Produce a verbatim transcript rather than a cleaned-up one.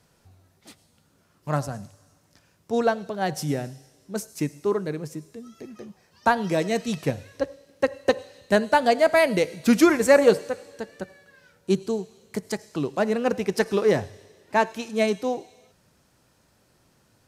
Ngerasani. Pulang pengajian, masjid, turun dari masjid, deng, deng, deng. Tangganya tiga, tek, tek, tek. Dan tangganya pendek, jujur ini serius, tek, tek, tek. Itu kecekluk, panjenengan ngerti kecekluk ya? Kakinya itu